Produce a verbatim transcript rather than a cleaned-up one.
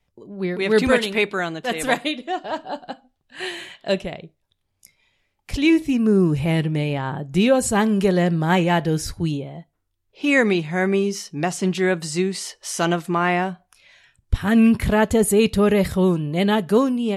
we're we have we're too burning. much paper on the That's table. That's right. Okay. Cluthimu Hermea, Dios angele maiados huie. Hear me, Hermes, messenger of Zeus, son of Maia. Pancrates etorechon en agonia